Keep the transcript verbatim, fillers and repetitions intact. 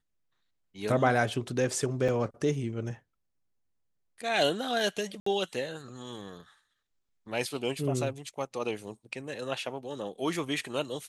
E eu não. Trabalhar junto deve ser um B O terrível, né? Cara, não, é até de boa até. Não... Mas o problema de passar Hum. vinte e quatro horas junto, porque né, eu não achava bom, não. Hoje eu vejo que não é, não,